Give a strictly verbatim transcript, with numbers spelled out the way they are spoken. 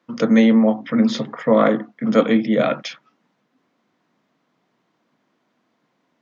the name of Prince of Troy in the Iliad.